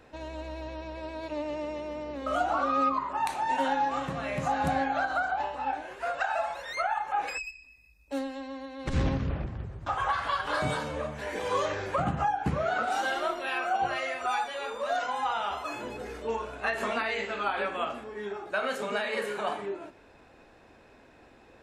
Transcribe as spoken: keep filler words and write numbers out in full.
哎，重来一次吧，要不咱们重来一次吧。